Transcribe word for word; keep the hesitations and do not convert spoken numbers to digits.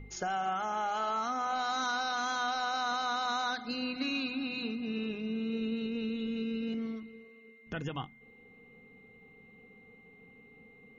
سائلين. Terjemah.